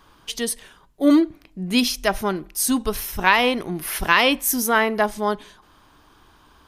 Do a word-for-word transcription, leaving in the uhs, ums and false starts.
möchtest, um dich davon zu befreien, um frei zu sein davon,